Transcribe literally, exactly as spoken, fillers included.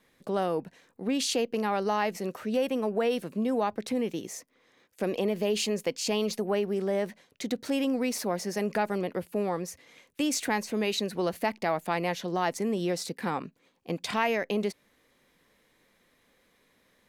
globe, reshaping our lives and creating a wave of new opportunities. From innovations that change the way we live to depleting resources and government reforms, these transformations will affect our financial lives in the years to come. Entire industries